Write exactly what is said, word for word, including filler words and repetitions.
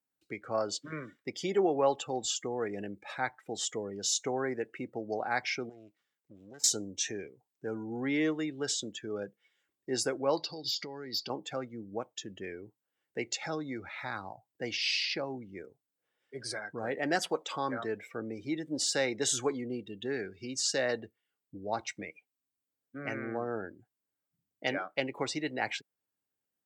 because Mm. the key to a well-told story, an impactful story, a story that people will actually listen to, they'll really listen to it, is that well-told stories don't tell you what to do. They tell you how. They show you, Exactly. right? And that's what Tom Yeah. did for me. He didn't say, this is what you need to do. He said, watch me and Mm. learn. And Yeah. and of course, he didn't actually